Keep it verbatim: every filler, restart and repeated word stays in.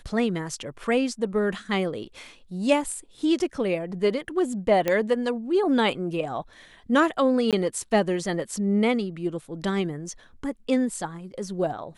Playmaster praised the bird highly. Yes, he declared that it was better than the real nightingale, not only in its feathers and its many beautiful diamonds, but inside as well.